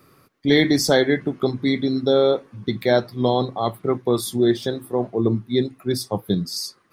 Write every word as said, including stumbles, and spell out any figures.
Clay decided to compete in the decathlon after persuasion from Olympian Chris Huffins.